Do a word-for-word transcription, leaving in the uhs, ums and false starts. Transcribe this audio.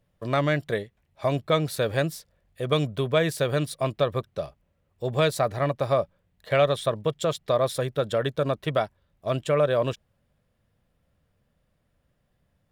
ଟୁର୍ଣ୍ଣାମେଣ୍ଟରେ Hong Kong sevens ଏବଂ Dubai sevens ଅନ୍ତର୍ଭୁକ୍ତ, ଉଭୟ ସାଧାରଣତଃ ଖେଳର ସର୍ବୋଚ୍ଚ ସ୍ତର ସହିତ ଜଡ଼ିତ ନଥିବା ଅଞ୍ଚଳରେ ଅନୁଷ୍ଠିତ ।